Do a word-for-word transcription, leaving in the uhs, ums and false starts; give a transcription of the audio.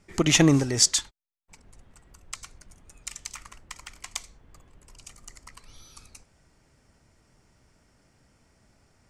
position in the list.